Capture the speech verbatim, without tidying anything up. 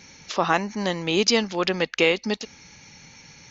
vorhandenen Medien wurde mit Geldmitteln